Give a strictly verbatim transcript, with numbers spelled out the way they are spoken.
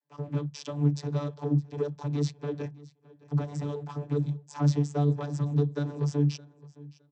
방벽 추정 물체가 더욱 뚜렷하게 식별돼 부관이 세운 방벽이 사실상 완성됐다는 것을